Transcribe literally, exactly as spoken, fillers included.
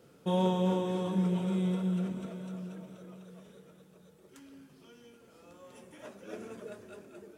آمین.